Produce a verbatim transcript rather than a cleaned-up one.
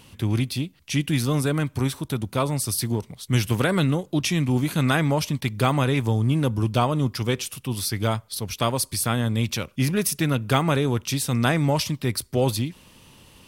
метеорити, чието извънземен произход е доказан със сигурност. Междувременно, учени доловиха най-мощните гама-рей вълни, наблюдавани от човечеството до сега, съобщава списание Nature. Изблиците на гама-рей лъчи са най-мощните експлозии,